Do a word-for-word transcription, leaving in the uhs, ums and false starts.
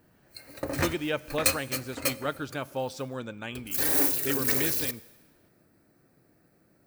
Look at the F plus rankings this week. Rutgers now falls somewhere in the nineties. They were missing